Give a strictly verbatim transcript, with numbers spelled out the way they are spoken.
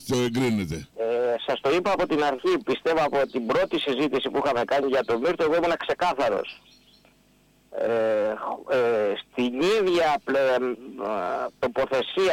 το εγκρίνετε. Ε, σας το είπα από την αρχή, πιστεύω από την πρώτη συζήτηση που είχαμε κάνει για τον Μύρτο, εγώ ήμουν ξεκάθαρος. Ε, ε, στην ίδια πλε, ε, τοποθεσία